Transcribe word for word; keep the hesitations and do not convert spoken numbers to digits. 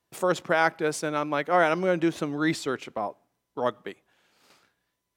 first practice, and I'm like, all right, I'm going to do some research about rugby.